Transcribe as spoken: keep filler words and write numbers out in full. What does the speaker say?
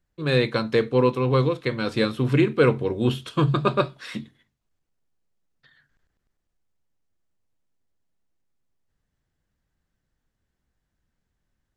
Me decanté por otros juegos que me hacían sufrir, pero por gusto.